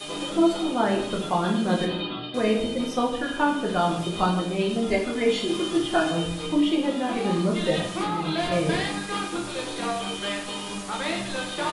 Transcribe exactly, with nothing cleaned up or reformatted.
Also like the fond mother way to consult her confidants upon the name and decorations of the child, whom she had not even looked at in many days.